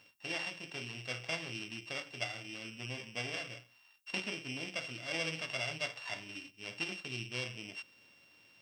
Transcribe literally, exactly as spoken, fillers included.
هي حتة الانتركم اللي بيترتب على البوابة. فكرة إن أنت في الأول أنت كان عندك حل، يا تقفل الباب بمفتاح